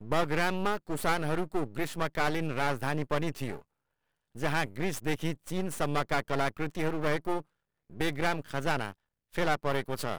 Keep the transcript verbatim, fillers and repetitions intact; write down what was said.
बगराममा कुशानहरूको ग्रीष्मकालीन राजधानी पनि थियो, जहाँ ग्रिसदेखि चीनसम्मका कलाकृतिहरू रहेको बेग्राम खजाना फेला परेको छ।